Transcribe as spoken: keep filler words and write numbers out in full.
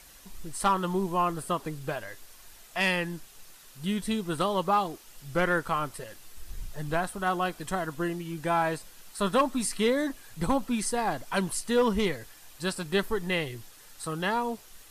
It's time to move on to something better. And YouTube is all about better content. And that's what I like to try to bring to you guys. So don't be scared. Don't be sad. I'm still here. Just a different name. So now,